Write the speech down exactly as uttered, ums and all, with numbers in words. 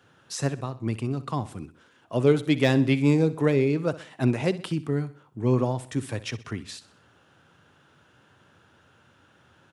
set about making a coffin. Others began digging a grave, and the head keeper rode off to fetch a priest.